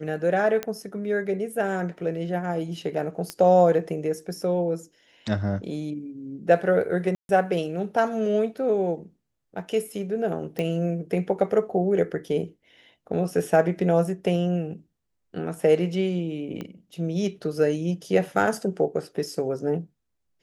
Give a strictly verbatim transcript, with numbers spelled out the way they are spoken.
Determinado horário eu consigo me organizar, me planejar e chegar no consultório, atender as pessoas, Aham. e dá pra organizar bem. Não tá muito aquecido não, tem tem pouca procura, porque, como você sabe, hipnose tem uma série de de mitos aí que afasta um pouco as pessoas, né.